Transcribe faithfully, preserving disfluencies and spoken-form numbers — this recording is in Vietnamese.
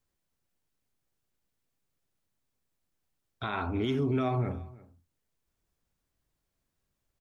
À, nghỉ hưu non rồi.